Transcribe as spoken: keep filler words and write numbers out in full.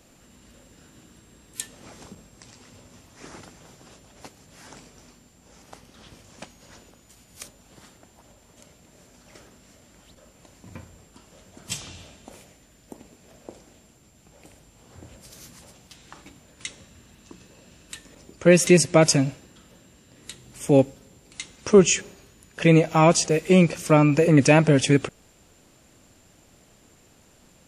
Press this button for push cleaning out the ink from the ink damper to the